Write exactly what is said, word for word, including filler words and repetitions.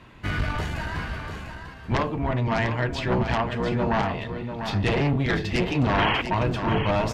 Well, good morning, Lionheart. Sterling Powell, Jordan the Lion. Today we are taking off on a tour bus